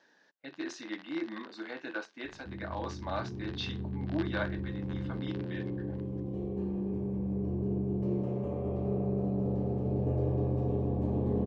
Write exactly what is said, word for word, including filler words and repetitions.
Hätte es sie gegeben, so hätte das derzeitige Ausmaß der Chikungunya-Epidemie vermieden werden können.